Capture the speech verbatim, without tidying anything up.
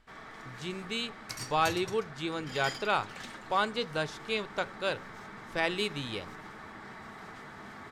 जिं'दी बालीवुड जीवन-जातरा पंज दशकें तक्कर फैली दी ऐ।